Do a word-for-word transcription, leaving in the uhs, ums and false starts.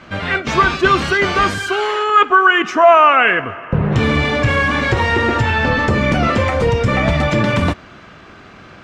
Introducing the Slippery Tribe!